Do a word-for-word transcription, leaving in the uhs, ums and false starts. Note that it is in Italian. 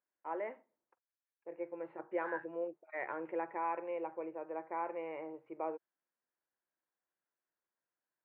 Ale? Perché come sappiamo comunque anche la carne, la qualità della carne eh, si basa